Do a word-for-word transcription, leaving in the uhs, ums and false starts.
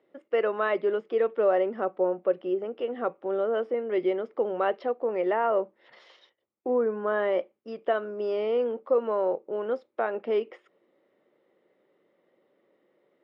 Pero mae, yo los quiero probar en Japón porque dicen que en Japón los hacen rellenos con matcha o con helado. Uy, mae, y también como unos pancakes.